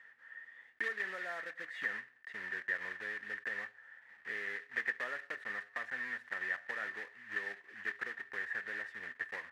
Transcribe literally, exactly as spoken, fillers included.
Y volviendo a la reflexión, sin desviarnos de, del tema, eh, de que todas las personas pasan en nuestra vida por algo, yo, yo creo que puede ser de la siguiente forma.